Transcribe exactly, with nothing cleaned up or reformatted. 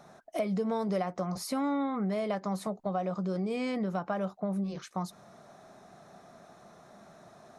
elles demandent de l'attention, mais l'attention qu'on va leur donner ne va pas leur convenir, je pense.